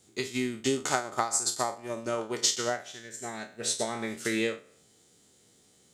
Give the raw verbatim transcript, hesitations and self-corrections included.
if you do come across this problem, you'll know which direction is not responding for you.